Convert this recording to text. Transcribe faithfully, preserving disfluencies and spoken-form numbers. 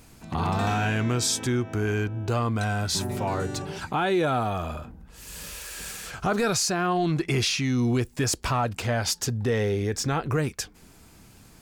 I'm a stupid, dumbass fart. I, uh... I've got a sound issue with this podcast today. It's not great.